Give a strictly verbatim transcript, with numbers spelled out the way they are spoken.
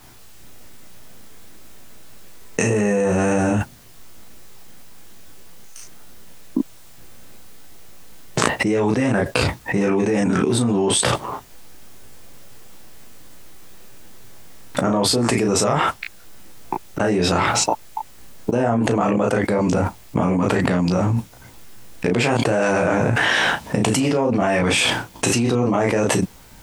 آه، هي ودانك، هي الودان، الأذن الوسطى. أنا وصلت كده صح؟ أيوة صح صح. لا يا عم، انت معلوماتك جامدة، معلوماتك جامدة. يا باشا انت، انت تيجي تقعد معايا يا باشا، انت تيجي تقعد معايا كده